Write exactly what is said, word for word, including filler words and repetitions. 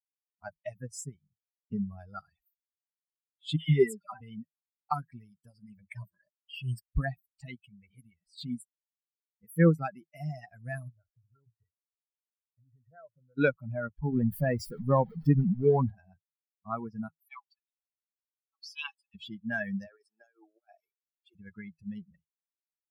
I've ever seen in my life. She is, I mean, ugly doesn't even cover it. She's breathtakingly hideous. She's, it feels like the air around her is wilted. And you can tell from the look on her appalling face that Rob didn't warn her I was an unfiltered. I'm certain if she'd known there is no way she'd have agreed to meet me.